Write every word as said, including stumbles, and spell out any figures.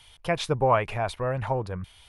Catch the boy, Casper, and hold him.